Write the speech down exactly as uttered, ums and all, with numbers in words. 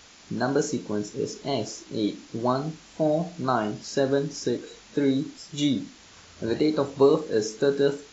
Number sequence is S eight one four nine seven six three G. And the date of birth is thirtieth